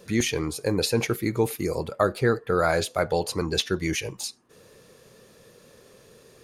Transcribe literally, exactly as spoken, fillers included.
Distributions in the centrifugal field are characterized by Boltzmann distributions.